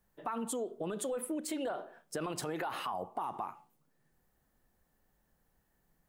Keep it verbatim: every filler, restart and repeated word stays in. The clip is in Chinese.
帮助我们作为父亲的怎么成为一个好爸爸。